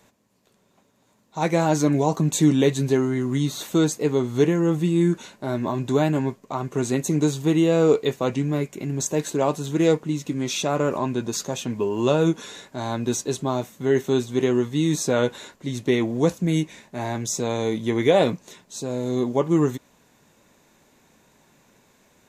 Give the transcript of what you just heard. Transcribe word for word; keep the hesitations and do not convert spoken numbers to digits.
Hi guys, and welcome to Legendary Reef's first ever video review. Um, I'm Dwayne, I'm, I'm presenting this video. If I do make any mistakes throughout this video, please give me a shout out on the discussion below. Um, this is my very first video review, so please bear with me. Um, so here we go. So what we review